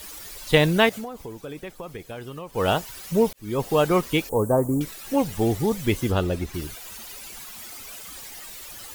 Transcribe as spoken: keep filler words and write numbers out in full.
চেন্নাইত মই সৰুকালিতে খোৱা বেকাৰজনৰ পৰা মোৰ প্ৰিয় সোৱাদৰ কেক অৰ্ডাৰ দি মোৰ বহুত বেছি ভাল লাগিছিল।